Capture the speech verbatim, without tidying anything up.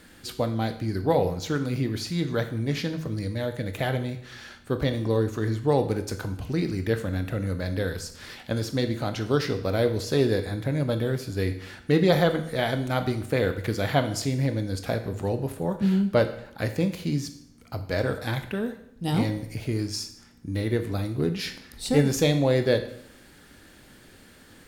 This one might be the role, and certainly he received recognition from the American Academy for Pain and Glory for his role, but it's a completely different Antonio Banderas. And this may be controversial, but I will say that Antonio Banderas is a, maybe I haven't, I'm not being fair because I haven't seen him in this type of role before, mm-hmm. but I think he's a better actor no. in his native language sure. in the same way that